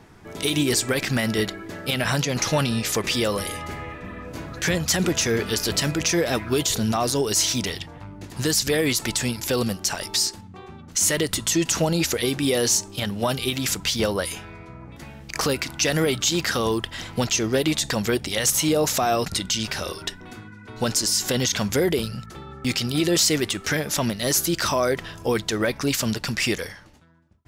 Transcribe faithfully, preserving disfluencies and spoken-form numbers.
eighty is recommended, and one hundred twenty for P L A. Print temperature is the temperature at which the nozzle is heated. This varies between filament types. Set it to two twenty for A B S and one eighty for P L A. Click Generate G-code once you're ready to convert the S T L file to G-code. Once it's finished converting, you can either save it to print from an S D card or directly from the computer.